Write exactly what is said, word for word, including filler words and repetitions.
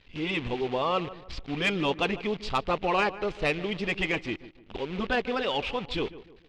হে ভগবান, স্কুলের লকারে কেউ ছাতা পড়া একটা স্যান্ডউইচ রেখে গেছে, গন্ধটা একেবারে অসহ্য।